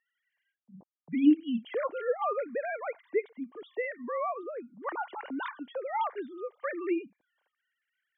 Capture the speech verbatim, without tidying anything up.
beat each other up. Like, man, I like sixty percent, bro. I was like, we're not trying to knock each other out. This is a friendly